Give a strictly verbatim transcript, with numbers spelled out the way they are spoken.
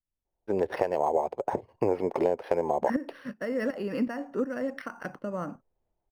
لازم نتخانق مع بعض بقى، لازم كلنا نتخانق مع بعض. أيوه لأ، يعني أنت عايز تقول رأيك حقك طبعًا.